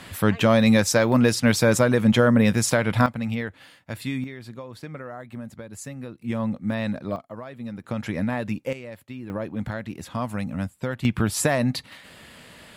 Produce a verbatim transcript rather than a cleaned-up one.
for joining us. Uh, one listener says, I live in Germany and this started happening here a few years ago. Similar arguments about a single young man lo- arriving in the country, and now the A F D, the right-wing party, is hovering around thirty percent.